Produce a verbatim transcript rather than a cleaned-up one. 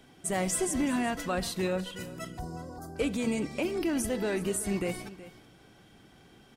Benzersiz bir hayat başlıyor. Ege'nin en gözde bölgesinde.